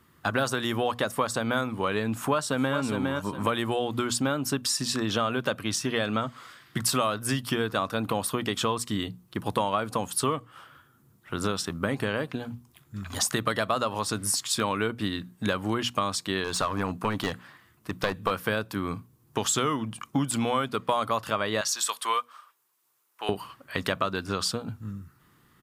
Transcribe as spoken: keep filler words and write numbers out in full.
À place de les voir quatre fois semaine, va aller une fois semaine, fois semaine ou va les voir deux semaines, tu sais, puis si ces gens-là t'apprécient réellement, puis que tu leur dis que t'es en train de construire quelque chose qui, qui est pour ton rêve, ton futur, je veux dire, c'est bien correct, là. Mm. Si t'es pas capable d'avoir cette discussion-là, puis de l'avouer, je pense que ça revient au point que t'es peut-être pas fait ou pour ça, ou, ou du moins, t'as pas encore travaillé assez sur toi pour être capable de dire ça. Mm.